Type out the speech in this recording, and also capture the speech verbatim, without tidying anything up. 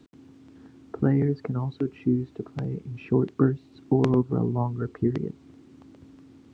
Players can also choose to play in short bursts or over a longer period.